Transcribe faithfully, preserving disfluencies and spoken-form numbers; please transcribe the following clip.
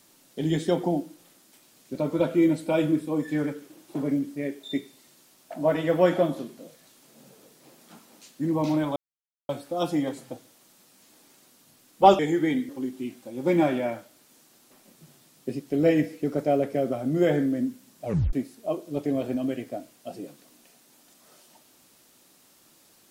Eli jos joku, jotakuta kiinnostaa ihmisoikeudet, suvereniteetti, Maria voi konsultoida minua monenlaista asiasta. Valtio hyvin politiikkaa ja Venäjää. Ja sitten Leif, joka täällä käy vähän myöhemmin, siis latinalaisen Amerikan asiantuntija.